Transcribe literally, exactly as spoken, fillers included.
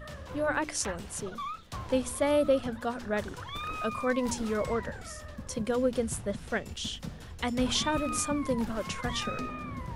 Your Excellency, they say they have got ready, according to your orders, to go against the French, and they shouted something about treachery.